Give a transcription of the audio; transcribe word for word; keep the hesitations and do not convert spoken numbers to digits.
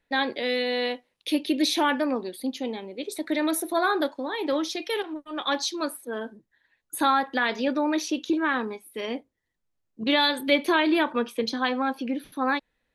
Yani, e, keki dışarıdan alıyorsun. Hiç önemli değil. İşte kreması falan da kolay da o şeker hamurunu açması saatlerce ya da ona şekil vermesi biraz detaylı yapmak istemiş. Hayvan figürü falan